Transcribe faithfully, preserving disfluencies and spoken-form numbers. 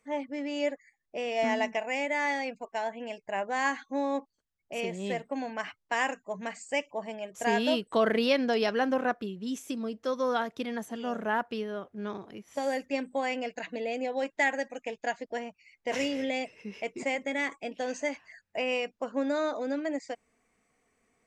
es vivir eh, a la Mm, carrera, enfocados en el trabajo, eh, ser sí, como más parcos, más secos en el trato. sí, corriendo y hablando rapidísimo y todo, ah, quieren hacerlo Sí, rápido. No, todo es el tiempo en el Transmilenio voy tarde porque el tráfico es terrible, etcétera. Entonces, eh, pues uno, uno en Venezuela